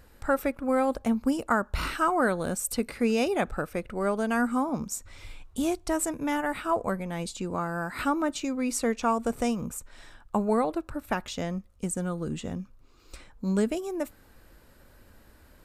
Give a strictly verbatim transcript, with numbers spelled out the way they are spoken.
perfect world, and we are powerless to create a perfect world in our homes. It doesn't matter how organized you are or how much you research all the things. A world of perfection is an illusion. Living in the